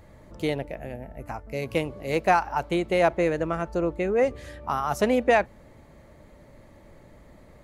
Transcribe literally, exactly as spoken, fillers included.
කියන එකක්. ඒකෙන් ඒක අතීතයේ අපේ වෙද මහතුරු කිව්වේ අසනීපයක්